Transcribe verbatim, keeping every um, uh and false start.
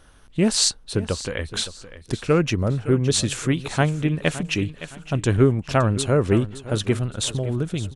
"Yes," said yes, Doctor X, said Doctor X, "the clergyman whom Missus Freak hanged in effigy, and to whom Clarence Hervey has given a small living."